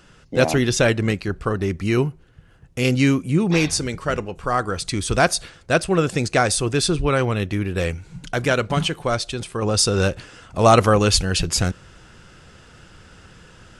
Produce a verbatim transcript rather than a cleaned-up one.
That's yeah. where you decided to make your pro debut. And you you made some incredible progress, too. So that's that's one of the things, guys. So this is what I want to do today. I've got a bunch of questions for Alyssa that a lot of our listeners had sent.